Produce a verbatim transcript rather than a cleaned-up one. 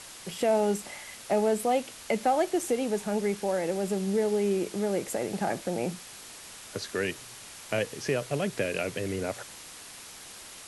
shows. It was like, it felt like the city was hungry for it. It was a really, really exciting time for me. That's great. I see. I, I like that. I, I mean, I've